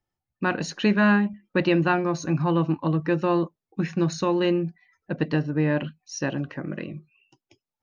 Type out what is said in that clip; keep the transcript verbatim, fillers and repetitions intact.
Mae'r ysgrifau wedi ymddangos yng ngholofn olygyddol wythnosolyn y Bedyddwyr Seren Cymru.